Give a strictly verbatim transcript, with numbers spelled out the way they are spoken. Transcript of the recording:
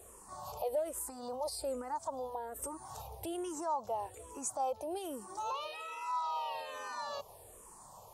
Εδώ οι φίλοι μου σήμερα θα μου μάθουν τι είναι η γιόγκα. Είστε έτοιμοι?